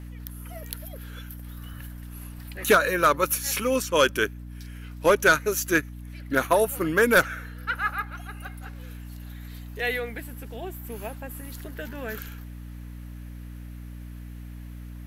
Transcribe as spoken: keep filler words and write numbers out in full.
Tja, Ella, was ist los heute? Heute hast du einen Haufen Männer. Ja, Junge, bist du zu groß zu, wa? Passt du nicht drunter durch.